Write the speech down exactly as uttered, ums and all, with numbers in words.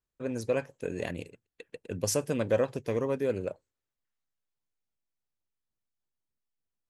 بالنسبة لك إنت يعني اتبسطت انك جربت التجربة دي ولا لا؟